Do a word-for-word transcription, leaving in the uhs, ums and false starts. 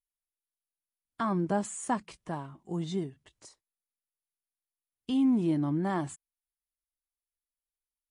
Andas sakta och djupt. In genom näsan.